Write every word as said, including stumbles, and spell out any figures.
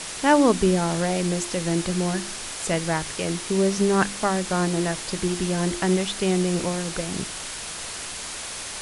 "That will be all right, Mister Ventimore," said Rapkin, who was not far gone enough to be beyond understanding or obeying.